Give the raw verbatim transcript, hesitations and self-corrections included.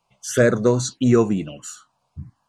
cerdos y ovinos.